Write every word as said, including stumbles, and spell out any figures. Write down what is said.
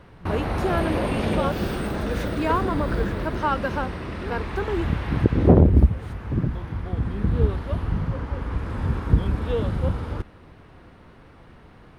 बैक्यानं पीत्वा वृष्ट्या मम पृष्ठभागः कर्तमयति।